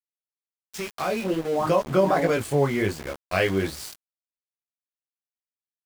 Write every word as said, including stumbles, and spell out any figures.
See, I go, going back about four years ago, I was